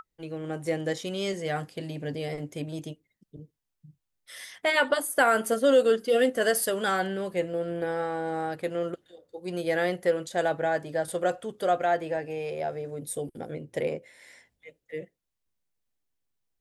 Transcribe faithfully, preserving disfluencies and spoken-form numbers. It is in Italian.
con un'azienda cinese, anche lì praticamente i meeting. È abbastanza, solo che ultimamente adesso è un anno che non, eh, che non lo tocco, quindi chiaramente non c'è la pratica, soprattutto la pratica che avevo, insomma, mentre... mentre-